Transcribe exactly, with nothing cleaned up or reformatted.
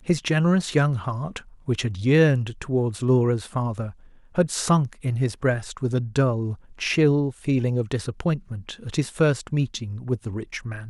His generous young heart, which had yearned towards Laura's father, had sunk in his breast with a dull, chill feeling of disappointment at his first meeting with the rich man.